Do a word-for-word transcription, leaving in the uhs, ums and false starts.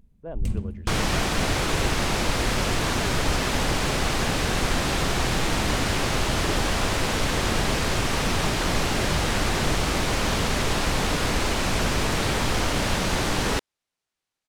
Then the villagers...